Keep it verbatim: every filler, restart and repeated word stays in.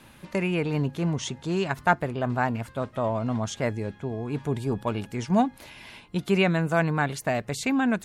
Η ελληνική μουσική, αυτά περιλαμβάνει αυτό το νομοσχέδιο του Υπουργείου Πολιτισμού. Η κυρία Μενδώνη μάλιστα επεσήμανε ότι